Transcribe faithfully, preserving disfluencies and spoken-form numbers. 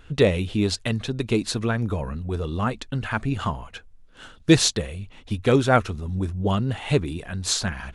day he has entered the gates of Llangorren with a light and happy heart. This day he goes out of them with one heavy and sad.